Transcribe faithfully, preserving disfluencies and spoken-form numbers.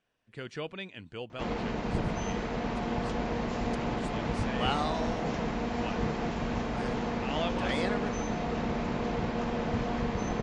Coach opening, and Bill Belichick was a free agent. Well, what? All I want Diana.